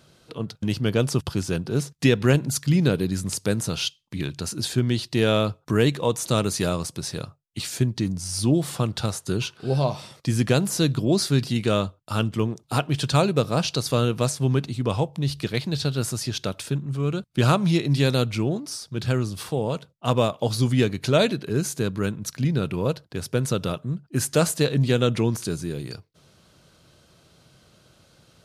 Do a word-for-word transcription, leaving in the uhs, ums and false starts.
und nicht mehr ganz so präsent ist. Der Brandon Schleener, der diesen Spencer spielt, das ist für mich der Breakout-Star des Jahres bisher. Ich finde den so fantastisch. Wow. Diese ganze Großwildjäger-Handlung hat mich total überrascht. Das war was, womit ich überhaupt nicht gerechnet hatte, dass das hier stattfinden würde. Wir haben hier Indiana Jones mit Harrison Ford, aber auch so wie er gekleidet ist, der Brandon Schleener dort, der Spencer Dutton, ist das der Indiana Jones der Serie.